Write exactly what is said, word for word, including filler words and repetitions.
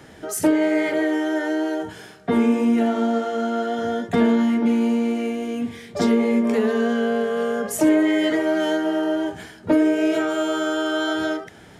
Santa, we are climbing Jacob's ladder. We are